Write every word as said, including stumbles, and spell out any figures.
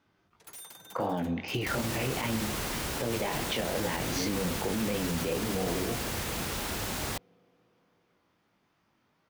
Còn khi không thấy anh, tôi đã trở lại giường của mình để ngủ.